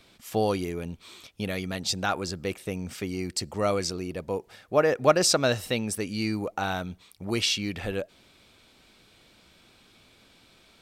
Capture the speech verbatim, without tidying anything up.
for you. And, you know, you mentioned that was a big thing for you to grow as a leader. But what are, what are some of the things that you um, wish you'd had